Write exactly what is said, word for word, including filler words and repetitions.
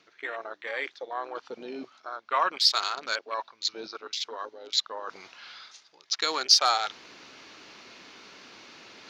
here on our gate, along with a new uh, garden sign that welcomes visitors to our rose garden. So let's go inside.